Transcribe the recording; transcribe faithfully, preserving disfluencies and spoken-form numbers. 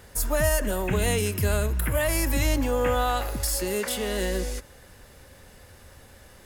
When I wake up, craving your oxygen.